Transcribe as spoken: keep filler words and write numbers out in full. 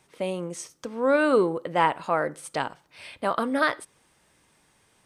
things through that hard stuff. Now, I'm not